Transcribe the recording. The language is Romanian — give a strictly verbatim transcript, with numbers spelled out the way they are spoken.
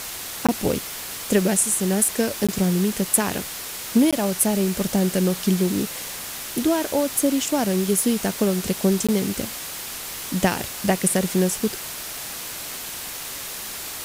Apoi, trebuia să se nască într-o anumită țară. Nu era o țară importantă în ochii lumii, doar o țărișoară înghesuită acolo între continente. Dar, dacă s-ar fi născut